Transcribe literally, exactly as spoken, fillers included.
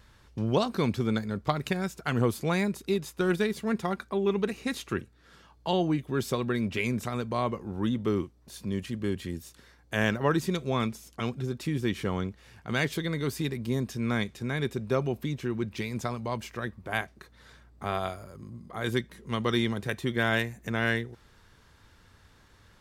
Welcome to the Night Nerd Podcast. I'm your host, Lance. It's Thursday, so we're going to talk a little bit of history. All week, we're celebrating Jay and Silent Bob reboot, Snoochie Boochies. And I've already seen it once. I went to the Tuesday showing. I'm actually going to go see it again tonight. Tonight, it's a double feature with Jay and Silent Bob Strike Back. Uh, Isaac, my buddy, my tattoo guy, and I